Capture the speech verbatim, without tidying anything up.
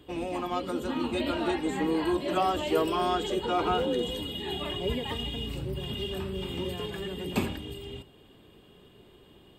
नमो नमः कलशम के कंठे विष्णु रुद्राश्यमाशितः।